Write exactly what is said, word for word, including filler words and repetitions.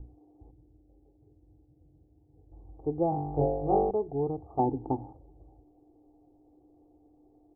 Цыганская свадьба, город Харьков.